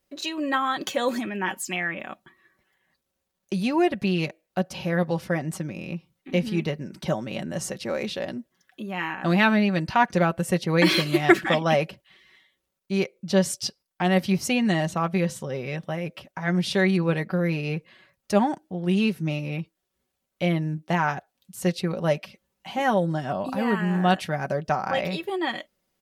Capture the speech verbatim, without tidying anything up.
Did you not kill him in that scenario? You would be a terrible friend to me mm-hmm. if you didn't kill me in this situation. Yeah. And we haven't even talked about the situation yet, right. but like, you just, and if you've seen this, obviously, like, I'm sure you would agree, don't leave me in that situation. Like, hell no. Yeah. I would much rather die. Like, even a,